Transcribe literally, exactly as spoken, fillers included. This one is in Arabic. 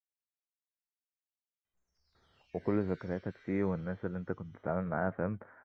وكل ذكرياتك فيه والناس اللي انت كنت بتتعامل معاها، فاهم؟